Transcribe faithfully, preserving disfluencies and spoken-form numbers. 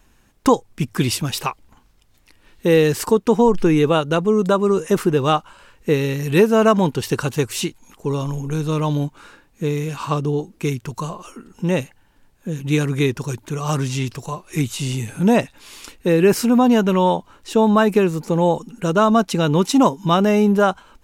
とびっくりしました。えー、スコット・ホールといえば ダブリューダブリューエフ では、えー、レーザーラモンとして活躍し、これはあのレーザーラモン、えー、ハードゲイとかね、リアルゲイとか言ってる アールジー とか エイチジー だよね。えー、レッスルマニアでのショーン・マイケルズとのラダーマッチが後のマネー・イン・ザ・